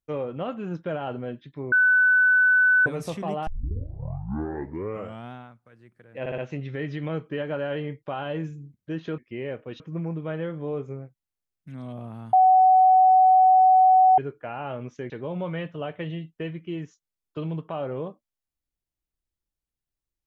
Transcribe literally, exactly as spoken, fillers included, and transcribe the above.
Tô, não desesperado, mas tipo, É um começou a falar Chile. Ah, pode crer. era assim, de vez de manter a galera em paz, deixou o quê? Foi todo mundo mais nervoso, né? Ah, Do carro, não sei. Chegou um momento lá que a gente teve que. Todo mundo parou,